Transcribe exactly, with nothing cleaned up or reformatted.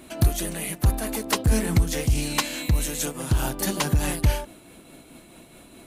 तुझे नहीं पता कि तू करे मुझे हील, मुझे जब हाथ लगाए